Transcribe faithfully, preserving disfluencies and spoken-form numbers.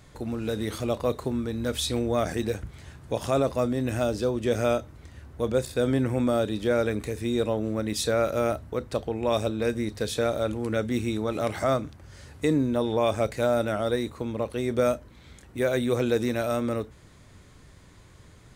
الذي خلقكم من نفس واحدة وخلق منها زوجها وبث منهما رجالا كثيرا ونساء واتقوا الله الذي تساءلون به والأرحام إن الله كان عليكم رقيبا يا أيها الذين آمنوا